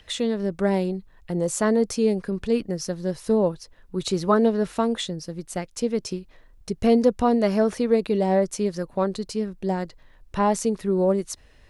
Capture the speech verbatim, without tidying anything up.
action of the brain and the sanity and completeness of the thought, which is one of the functions of its activity, depend upon the healthy regularity of the quantity of blood passing through all its